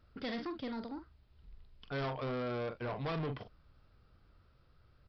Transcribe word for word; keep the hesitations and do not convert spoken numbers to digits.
Intéressant, quel endroit? Alors, euh, alors moi, mon pro...